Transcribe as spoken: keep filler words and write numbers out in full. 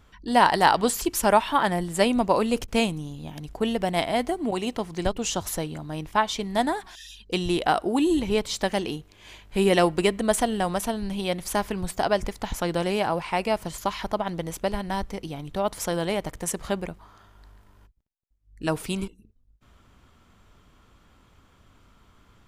لا لا، بصي بصراحة أنا زي ما بقولك تاني، يعني كل بني آدم وليه تفضيلاته الشخصية، ما ينفعش إن أنا اللي أقول هي تشتغل إيه. هي لو بجد مثلا، لو مثلا هي نفسها في المستقبل تفتح صيدلية أو حاجة، فالصح طبعا بالنسبة لها إنها ت... يعني تقعد في صيدلية تكتسب خبرة. لو في